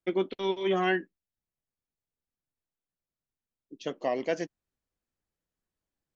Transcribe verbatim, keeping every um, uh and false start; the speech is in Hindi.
मेरे को तो यहाँ। अच्छा, कालका से।